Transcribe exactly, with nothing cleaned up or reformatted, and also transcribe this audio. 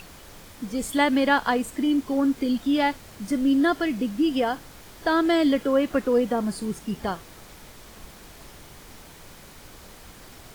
जिसलै मेरा ice cream cone तिलकियै जमीना पर डिग्गी गेआ तां में लटोए पटोए दा मसूस कीता।